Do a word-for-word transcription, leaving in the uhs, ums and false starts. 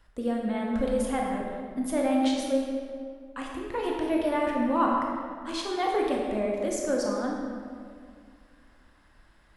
The young man put his head out and said anxiously, "I think I had better get out and walk. I shall never get there if this goes on."